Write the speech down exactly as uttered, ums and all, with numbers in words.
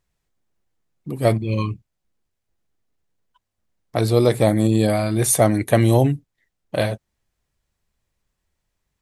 بجد آه. عايز اقول لك يعني آه، لسه من كام يوم. آه،